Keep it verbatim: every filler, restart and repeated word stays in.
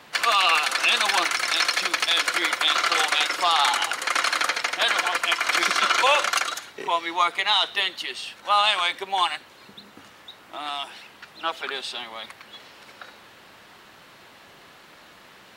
Uh, and a one, and two, and three, and four, and five. And a one, and two, and oh! Caught me working out, didn't you? Well, anyway, good morning. Uh, enough of this, anyway.